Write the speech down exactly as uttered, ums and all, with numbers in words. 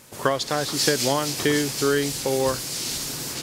Cross ties, he said one, two, three, four.